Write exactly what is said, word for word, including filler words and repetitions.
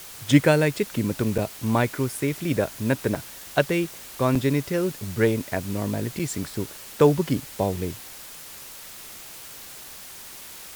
ꯓꯤꯀꯥ ꯂꯥꯏꯆꯠꯀꯤ ꯃꯇꯨꯡꯗ ꯃꯥꯏꯀ꯭ꯔꯣꯁꯦꯐꯂꯤꯗ ꯅꯠꯇꯅ ꯑꯇꯩ ꯀꯣꯟꯖꯦꯅꯤꯇꯦꯜ ꯕ꯭ꯔꯦꯟ ꯑꯦꯕꯅꯣꯔꯃꯦꯂꯤꯇꯤꯁꯤꯡꯁꯨ ꯇꯧꯕꯒꯤ ꯄꯥꯎ ꯂꯩ꯫